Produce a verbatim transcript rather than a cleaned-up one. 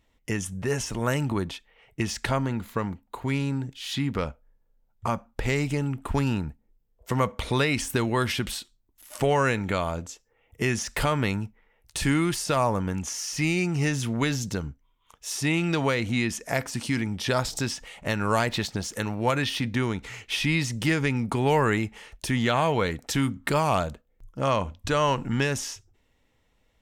is this language is coming from Queen Sheba, a pagan queen from a place that worships foreign gods, is coming to Solomon, seeing his wisdom, seeing the way he is executing justice and righteousness. And what is she doing? She's giving glory to Yahweh, to God. Oh, don't miss